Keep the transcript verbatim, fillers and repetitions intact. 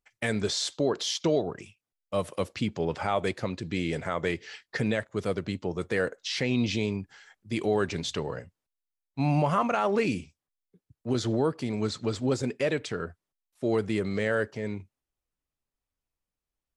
and the sports story of, of people, of how they come to be and how they connect with other people, that they're changing the origin story. Muhammad Ali was working, was, was, was an editor for the American